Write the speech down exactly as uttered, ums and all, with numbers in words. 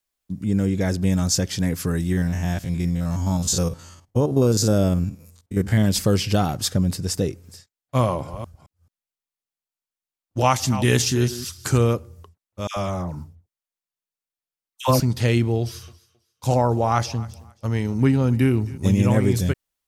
you know, you guys being on Section eight for a year and a half and getting your own home. So what was um, your parents' first jobs coming to the States? Oh, washing dishes, cook, um, washing tables, car washing. I mean, what are you going to do when you don't expect